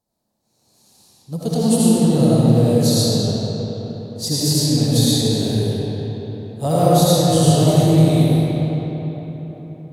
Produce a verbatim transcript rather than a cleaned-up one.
Но потому что вина является сердцевиной Вселенной, а рабское желание